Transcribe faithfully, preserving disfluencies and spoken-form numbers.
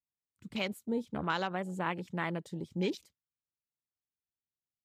Du kennst mich, normalerweise sage ich nein, natürlich nicht.